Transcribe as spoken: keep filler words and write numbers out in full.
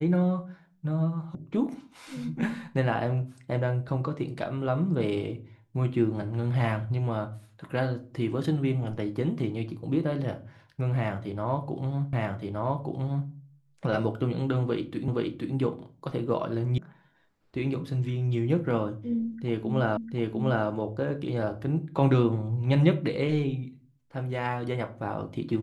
thấy nó nó hút chút. Ừ. Nên là em em đang không có thiện cảm lắm về môi trường ngành ngân hàng. Nhưng mà thực ra thì với sinh viên ngành tài chính thì như chị cũng biết đấy, là ngân hàng thì nó cũng hàng thì nó cũng là một trong những đơn vị tuyển vị tuyển dụng có thể gọi là nhiều, tuyển dụng sinh viên nhiều nhất rồi. Ừ. Thì cũng là thì cũng là một cái kiểu như là cái con đường nhanh nhất để tham gia gia nhập vào thị trường